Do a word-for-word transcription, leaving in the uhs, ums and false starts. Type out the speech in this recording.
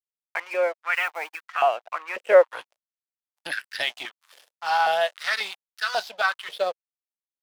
on your whatever you call it, on your server. Thank you. Uh, Eddie, tell us about yourself.